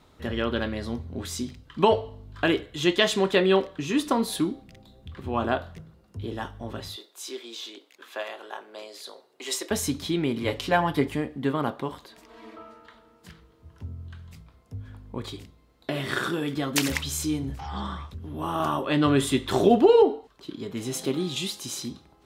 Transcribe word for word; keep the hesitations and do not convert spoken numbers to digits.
L'intérieur de la maison aussi. Bon, allez, je cache mon camion juste en dessous. Voilà. Et là, on va se diriger vers la maison. Je sais pas c'est qui, mais il y a clairement quelqu'un devant la porte. Ok. Eh, regardez la piscine. Waouh. Eh non, mais c'est trop beau. Okay, il y a des escaliers juste ici.